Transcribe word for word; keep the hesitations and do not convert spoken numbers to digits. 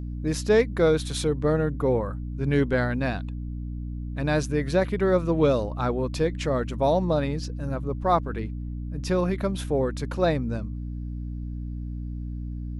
The estate goes to Sir Bernard Gore, the new baronet, and as the executor of the will I will take charge of all moneys and of the property until he comes forward to claim them.